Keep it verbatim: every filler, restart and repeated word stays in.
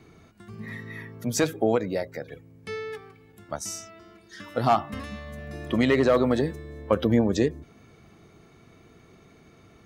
तुम सिर्फ over react कर रहे हो बस। और हाँ, तुम ही लेके जाओगे मुझे और तुम ही मुझे